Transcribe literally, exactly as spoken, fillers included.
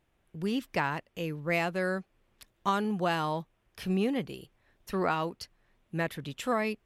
we've got a rather unwell community throughout Metro Detroit,